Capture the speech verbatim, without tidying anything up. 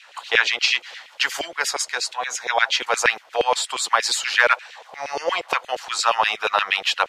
porque a gente divulga essas questões relativas a impostos, mas isso gera muita confusão ainda na mente da